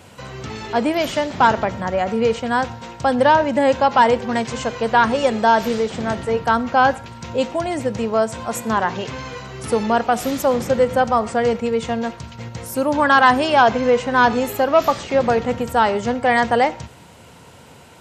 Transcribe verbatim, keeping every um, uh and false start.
अधिवेशन पार पडणार आहे। अधिवेशनात पंधरा विधेयकं पारित होण्याची शक्यता आहे। यंदा अधिवेशनाचे कामकाज एकोणीस दिवस असणार आहे। सोमवारपासून संसदेचं पावसाळी अधिवेशन सुरू होणार आहे। या अधिवेशनाआधी सर्वपक्षीय बैठकीचं आयोजन करण्यात आलंय।